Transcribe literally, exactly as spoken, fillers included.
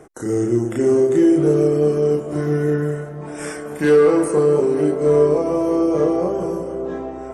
करूँ क्या गिला फिर क्या फायदा।